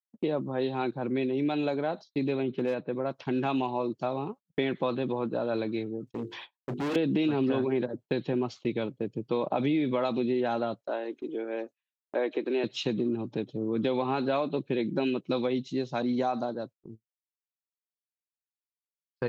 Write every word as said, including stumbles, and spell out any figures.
कि अब भाई हाँ, घर में नहीं मन लग रहा तो सीधे वहीं चले जाते। बड़ा ठंडा माहौल था वहाँ, पेड़-पौधे बहुत ज़्यादा लगे हुए थे। तो पूरे दिन हम लोग अच्छा। वहीं रहते थे, मस्ती करते थे। तो अभी भी बड़ा मुझे याद आता है कि जो है अ, कितने अच्छे दिन होते थे वो। जब वहाँ जाओ तो फिर एकदम मतलब वही चीज़ें सारी याद आ जाती हैं।